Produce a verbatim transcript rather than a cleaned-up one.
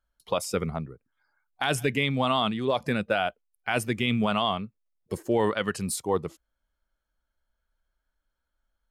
plus seven hundred. As the game went on, you locked in at that. As the game went on, before Everton scored the